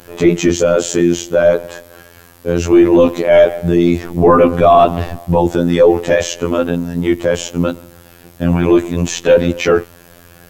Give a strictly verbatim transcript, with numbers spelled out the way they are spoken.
teaches us is that as we look at the Word of God, both in the Old Testament and the New Testament, and we look and study church